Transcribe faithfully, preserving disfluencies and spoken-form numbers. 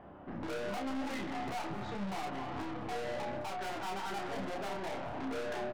menemui Prabu Sumali agar anak-anak pembokarnya